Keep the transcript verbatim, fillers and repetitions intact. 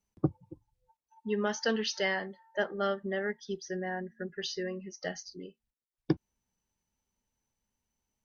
You must understand that love never keeps a man from pursuing his destiny.